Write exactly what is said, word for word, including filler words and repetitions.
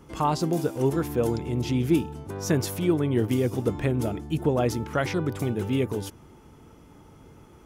possible to overfill an N G V, since fueling your vehicle depends on equalizing pressure between the vehicle's